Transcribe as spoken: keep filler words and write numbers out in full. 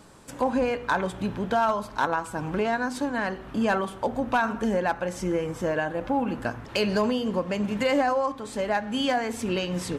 escoger a los diputados a la Asamblea Nacional y a los ocupantes de la Presidencia de la República. El domingo veintitrés de agosto será día de silencio